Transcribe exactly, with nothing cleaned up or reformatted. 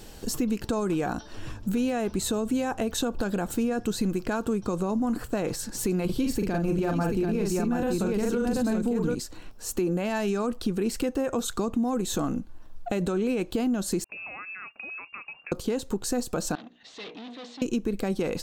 Στη Βικτόρια, βία επεισόδια έξω από τα γραφεία του Συνδικάτου Οικοδόμων χθες. Συνεχίστηκαν οι διαμαρτυρίες σήμερα στο κέντρο της Μελβούρνης. Στη Νέα Υόρκη βρίσκεται ο Σκοτ Μόρισον. Εντολή εκένωσης φωτιές που ξέσπασαν σε ύφεση οι πυρκαγιές.